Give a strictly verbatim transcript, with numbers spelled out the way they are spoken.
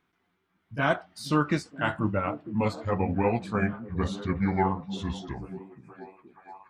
That circus acrobat must have a well-trained vestibular system.